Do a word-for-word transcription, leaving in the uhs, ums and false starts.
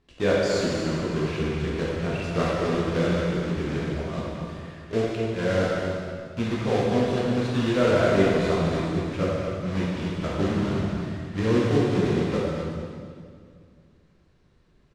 Yes, superproduktion tycker jag kanske sprack lite väldigt mycket i månad. Och eh, indikatorn som kommer styra det här är ju samtidigt fortsatt mycket inflationen. Vi har ju fått